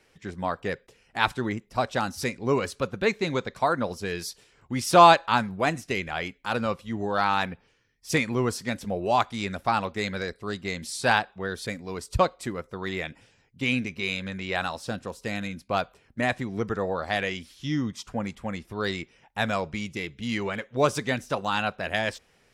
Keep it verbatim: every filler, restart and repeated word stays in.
futures market after we touch on Saint Louis. But the big thing with the Cardinals is we saw it on Wednesday night. I don't know if you were on Saint Louis against Milwaukee in the final game of their three-game set where Saint Louis took two of three and gained a game in the N L Central standings. But Matthew Liberatore had a huge twenty twenty-three M L B debut, and it was against a lineup that has